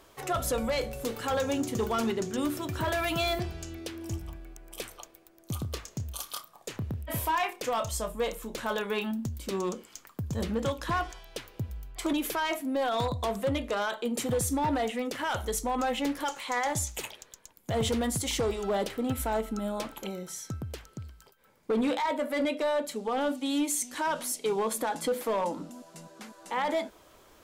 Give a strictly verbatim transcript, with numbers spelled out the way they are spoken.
Drop some red food coloring to the one with the blue food coloring in. five drops of red food coloring to the middle cup. twenty-five milliliters of vinegar into the small measuring cup. The small measuring cup has measurements to show you where twenty-five milliliters is. When you add the vinegar to one of these cups, it will start to foam. Add it